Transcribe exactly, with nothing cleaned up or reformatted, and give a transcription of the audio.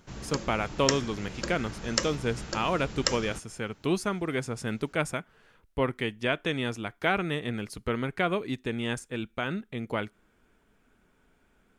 para todos los mexicanos. Entonces, ahora tú podías hacer tus hamburguesas en tu casa porque ya tenías la carne en el supermercado y tenías el pan en cualquier